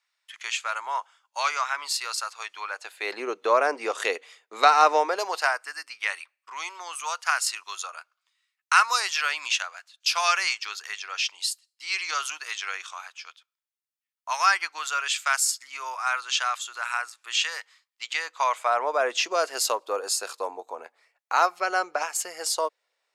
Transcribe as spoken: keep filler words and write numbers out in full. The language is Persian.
تو کشور ما آیا همین سیاست‌های دولت فعلی رو دارند یا خیر و عوامل متعدد دیگری روی این موضوعات تأثیر گذارند. اما اجرایی می شود. چاره ای جز اجراش نیست. دیر یا زود اجرایی خواهد شد. آقا اگه گزارش فصلی و ارزش افزوده حذف بشه دیگه کارفرما برای چی باید حسابدار استخدام بکنه؟ اولا بحث حساب